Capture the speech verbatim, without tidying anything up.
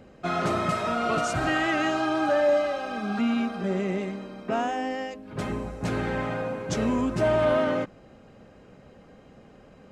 But still they lead me back to the